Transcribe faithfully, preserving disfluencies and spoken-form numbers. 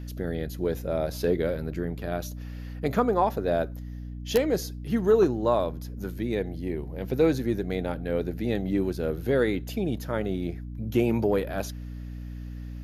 experience with uh, Sega and the Dreamcast. And coming off of that, Seamus, he really loved the V M U. And for those of you that may not know, the V M U was a very teeny tiny Game Boy-esque